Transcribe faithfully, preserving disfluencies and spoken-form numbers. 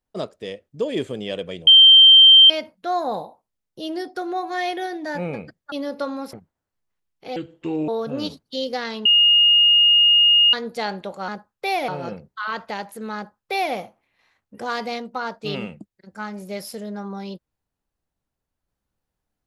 なくて、どういうふうにやればいいの？えっと、犬友がいるんだったら、うん、犬友、えっと、にひき以外にワンちゃんとかあって、うん、ガーって集まって、ガーデンパーティーみたいな感じでするのもいい。